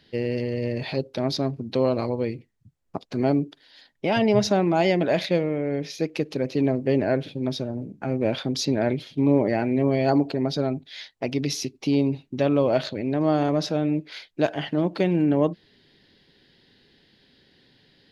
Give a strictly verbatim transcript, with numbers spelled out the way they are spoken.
إيه، حتة مثلا في الدول العربية. تمام. يعني مثلا معايا من الآخر في سكة تلاتين أربعين ألف مثلا، أو خمسين ألف، مو يعني يعني ممكن مثلا أجيب الستين ده اللي هو آخر. إنما مثلا لأ، إحنا ممكن نوضح